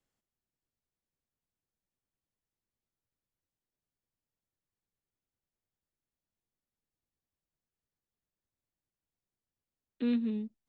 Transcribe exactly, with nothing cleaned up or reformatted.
Uhum.